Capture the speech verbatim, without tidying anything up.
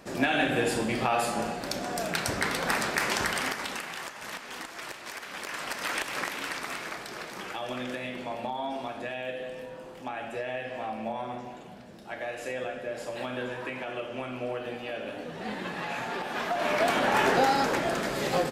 None of this will be possible. I want to thank my mom, my dad, my dad, my mom. I gotta say it like that so one doesn't think I love one more than the other.